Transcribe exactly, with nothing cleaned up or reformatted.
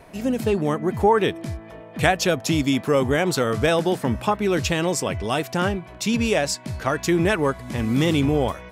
even if they weren't recorded. Catch-up T V programs are available from popular channels like Lifetime, T B S, Cartoon Network, and many more.